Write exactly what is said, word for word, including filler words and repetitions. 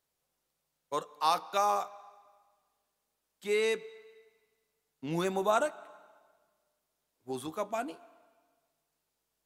और आका के मुंह मुबारक वुजू का पानी,